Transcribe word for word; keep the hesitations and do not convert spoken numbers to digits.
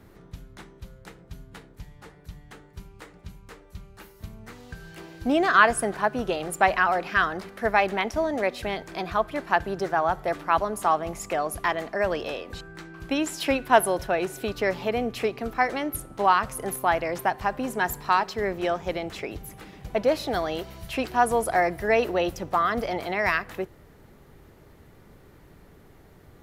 Nina Ottosson Puppy Games by Outward Hound provide mental enrichment and help your puppy develop their problem-solving skills at an early age. These treat puzzle toys feature hidden treat compartments, blocks, and sliders that puppies must paw to reveal hidden treats. Additionally, treat puzzles are a great way to bond and interact with